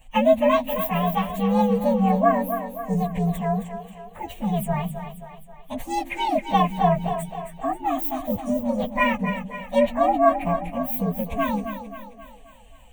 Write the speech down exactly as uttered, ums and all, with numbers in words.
A little exercise after nearly dinner was, he had been told, good for his wife, and he agreed therefore that on their second evening at Baden they would all walk up and see the play.